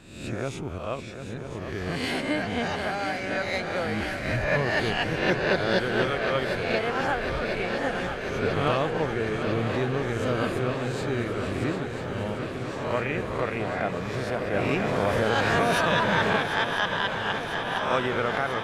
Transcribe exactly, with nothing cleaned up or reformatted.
Yes, well, no, porque yo entiendo que esa relación es difícil. Corrir, corrir, Carlos, no sé si hacia ahí o hacia atrás. Oye, pero Carlos,